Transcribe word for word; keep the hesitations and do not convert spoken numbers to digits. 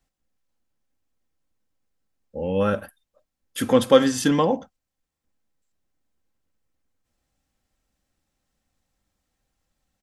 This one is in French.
Ouais. Tu comptes pas visiter le Maroc?